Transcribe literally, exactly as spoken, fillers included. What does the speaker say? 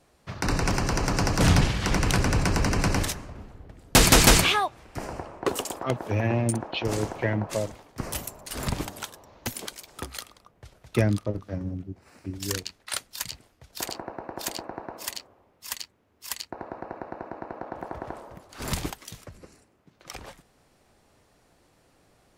Help! A bench or camper. Camper can be here.